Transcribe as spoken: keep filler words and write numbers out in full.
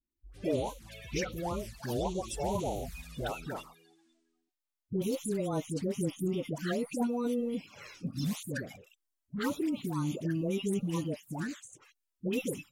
or get one or more dot com. Would you realize your business needed to hire someone yesterday? How can you find amazing candidates fast? Easy.